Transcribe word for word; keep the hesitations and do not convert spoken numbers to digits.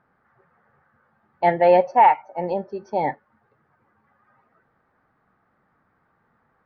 and they attacked an empty tent.